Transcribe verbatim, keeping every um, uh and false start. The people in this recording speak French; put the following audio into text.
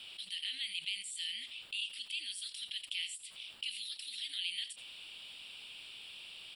de Haman et Benson et écoutez nos autres podcasts que vous retrouverez dans les notes.